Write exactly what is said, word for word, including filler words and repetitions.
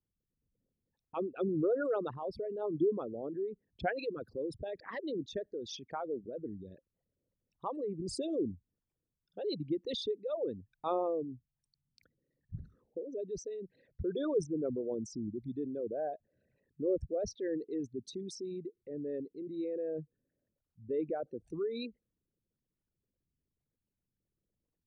I'm I'm running around the house right now. I'm doing my laundry, trying to get my clothes packed. I haven't even checked the Chicago weather yet. I'm leaving soon. I need to get this shit going. Um, what was I just saying? Purdue is the number one seed, if you didn't know that. Northwestern is the two seed, and then Indiana, they got the three.